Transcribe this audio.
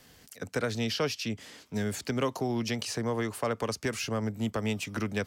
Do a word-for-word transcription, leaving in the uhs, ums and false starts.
teraźniejszości. W tym roku dzięki sejmowej uchwale po raz pierwszy mamy Dni Pamięci grudnia